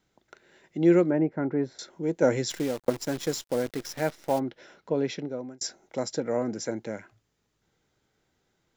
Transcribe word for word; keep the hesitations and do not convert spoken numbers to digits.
In Europe, many countries with a history of consensus politics have formed coalition governments clustered around the center.